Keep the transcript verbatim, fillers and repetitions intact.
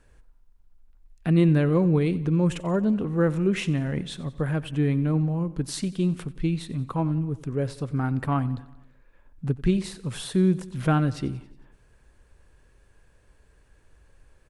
And in their own way, the most ardent of revolutionaries are perhaps doing no more but seeking for peace in common with the rest of mankind. The peace of soothed vanity,